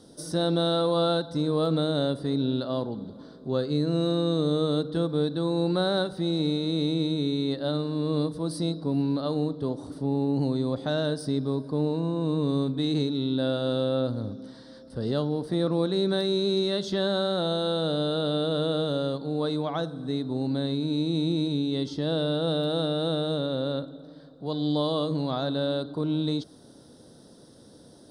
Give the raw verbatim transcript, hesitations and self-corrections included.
السماوات وما في الأرض وإن تبدوا ما في أنفسكم أو تخفوه يحاسبكم به الله فيغفر لمن يشاء ويعذب من يشاء والله على كل شيء